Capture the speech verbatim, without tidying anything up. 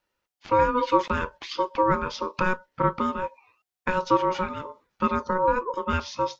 Flames o flaps s'aturen a ciutat propera a Jerusalem per a donar diverses